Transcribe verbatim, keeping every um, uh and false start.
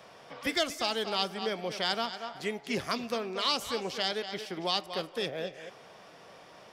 दिगर सारे नाज़िम मुशायरा जिनकी हम्द और नाज़ से मुशायरे की शुरुआत करते हैं,